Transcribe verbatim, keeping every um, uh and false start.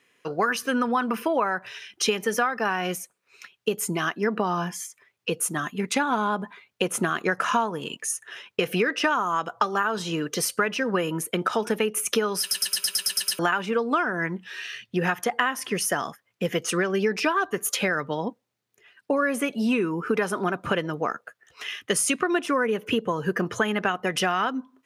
worse than the one before, chances are, guys, it's not your boss. It's not your job. It's not your colleagues. If your job allows you to spread your wings and cultivate skills, allows you to learn, you have to ask yourself if it's really your job that's terrible, or is it you who doesn't want to put in the work? The supermajority of people who complain about their job